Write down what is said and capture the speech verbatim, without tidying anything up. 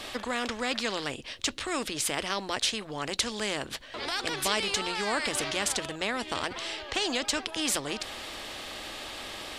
the ground regularly to prove, he said, how much he wanted to live. Welcome Invited to New, to New York as a guest of the marathon, Pena took easily